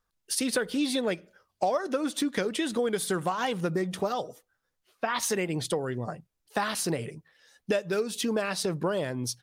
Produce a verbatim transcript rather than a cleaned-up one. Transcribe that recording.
Steve Sarkisian, like, are those two coaches going to survive the Big twelve? Fascinating storyline. Fascinating that those two massive brands